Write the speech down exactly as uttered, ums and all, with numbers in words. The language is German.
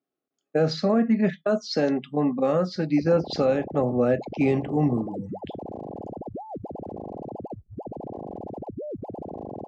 Das heutige Stadtzentrum war zu dieser Zeit noch weitgehend unbewohnt.